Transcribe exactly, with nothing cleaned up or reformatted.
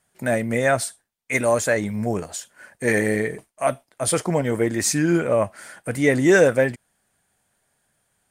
er I med os, eller også er I imod os. Øh, og, og så skulle man jo vælge side, og, og de allierede valgte